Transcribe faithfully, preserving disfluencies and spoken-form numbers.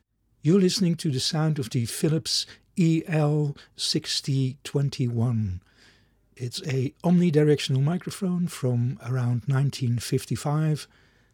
You're listening to the sound of the Philips E L sixty twenty-one. It's a omnidirectional microphone from around nineteen fifty-five,